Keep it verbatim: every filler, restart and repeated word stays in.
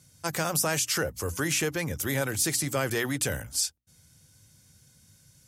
dot com slash trip for free shipping and three sixty-five day returns.